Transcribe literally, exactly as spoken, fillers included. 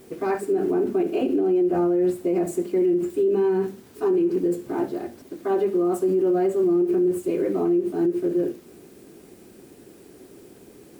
The approximate one point eight million dollars they have secured in FEMA funding to this project. The project will also utilize a loan from the state revolving fund for the